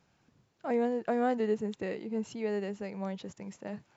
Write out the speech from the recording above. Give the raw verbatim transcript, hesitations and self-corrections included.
or you want or you want to do this instead you can see whether there's like more interesting stuff